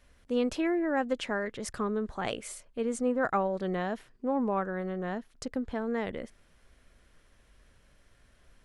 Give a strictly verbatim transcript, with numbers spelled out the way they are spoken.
The interior of the church is commonplace. It is neither old enough nor modern enough to compel notice.